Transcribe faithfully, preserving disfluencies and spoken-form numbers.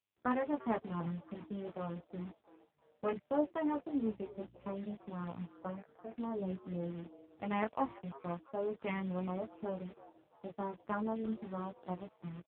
Under the pet pattern, continued Dorothy. When first I have the music with tiny smile and sparks with my lazy lady, and I have often felt so again when I have heard it, as I have stumbled into life ever since.